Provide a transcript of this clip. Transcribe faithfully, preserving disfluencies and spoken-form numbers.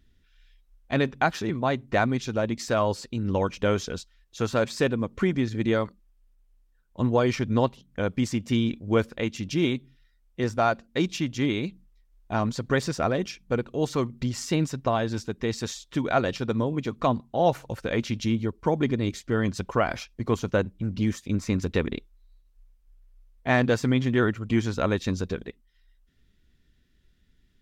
And it actually might damage the Leydig cells in large doses. So as I've said in my previous video on why you should not uh, P C T with H E G, is that H E G um, suppresses L H, but it also desensitizes the testes to L H. So the moment you come off of the H E G, you're probably going to experience a crash because of that induced insensitivity. And as I mentioned here, it reduces L H sensitivity.